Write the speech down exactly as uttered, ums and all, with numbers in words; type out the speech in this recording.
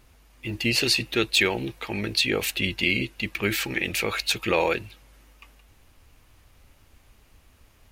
In dieser Situation kommen sie auf die Idee, die Prüfung einfach zu klauen.